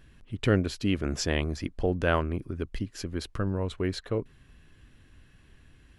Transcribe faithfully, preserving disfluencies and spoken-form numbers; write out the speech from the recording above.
He turned to Stephen, saying as he pulled down neatly the peaks of his primrose waistcoat,